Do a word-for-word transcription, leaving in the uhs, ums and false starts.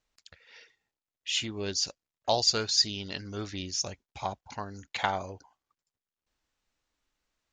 She was also seen in movies like Popcorn Cow.